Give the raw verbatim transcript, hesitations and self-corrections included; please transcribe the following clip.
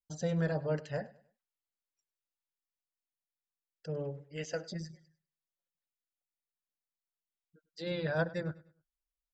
से ही मेरा बर्थ है। तो ये सब चीज। जी, हर दिन।